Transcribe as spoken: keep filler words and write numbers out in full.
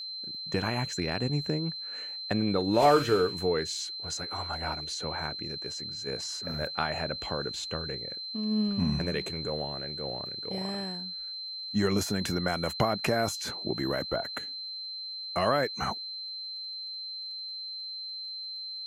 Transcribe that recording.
did I actually add anything? And then the larger voice was like, oh my God, I'm so happy that this exists and that I had a part of starting it mm. and that it can go on and go on and go yeah. on. You're listening to the Man Enough Podcast. We'll be right back. All right.